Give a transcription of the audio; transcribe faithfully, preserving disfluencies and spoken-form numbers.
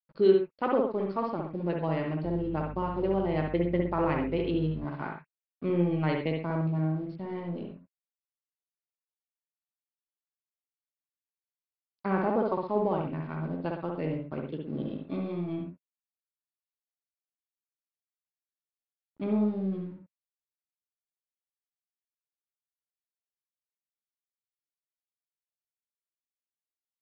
คือถ้าเผื่อคนเข้าสังคมบ่อย ๆ อะ มันจะมีแบบว่า เขาเรียกว่าอะไรอะ เป็น เป็นปลาไหลไปเองอะค่ะ อืม ไหลไปตามน้ำ ใช่ อา ถ้าเผื่อเขาเข้าบ่อยนะคะ ก็จะเข้าใจในพอยนต์จุดนี้ อืม อืม